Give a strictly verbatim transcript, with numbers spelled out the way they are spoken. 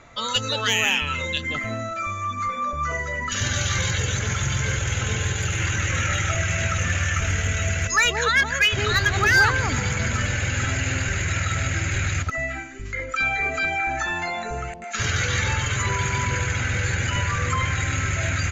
on the ground. Lay concrete on the ground.